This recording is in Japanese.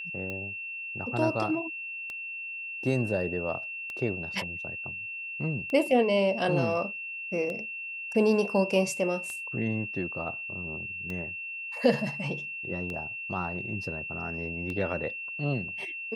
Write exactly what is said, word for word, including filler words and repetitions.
えー、なかなか弟も、現在では稀有な存在かも。うん。ですよね。あうん。の、えー国に貢献してます。クイーンというか、うん、ね。はい。いやいや、まあいいんじゃないかな、ね、にぎやかで。うん。